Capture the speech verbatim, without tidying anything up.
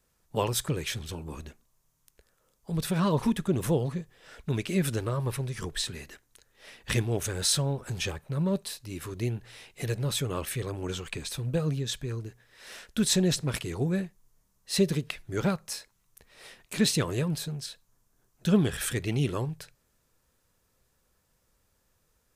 Wallace Collection zal worden. Om het verhaal goed te kunnen volgen, noem ik even de namen van de groepsleden. Raymond Vincent en Jacques Namotte, die voordien in het Nationaal Philharmonisch Orkest van België speelden, toetsenist Marquet Rouet, Cédric Murat, Christian Janssens, drummer Freddy Nieland,